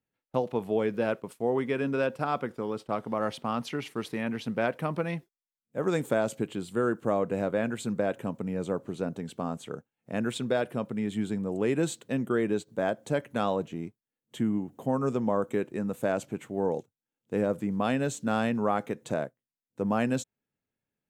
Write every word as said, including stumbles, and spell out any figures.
help avoid that. Before we get into that topic, though, let's talk about our sponsors. First, the Anderson Bat Company. Everything Fast Pitch is very proud to have Anderson Bat Company as our presenting sponsor. Anderson Bat Company is using the latest and greatest bat technology to corner the market in the fast pitch world. They have the minus nine rocket tech, the minus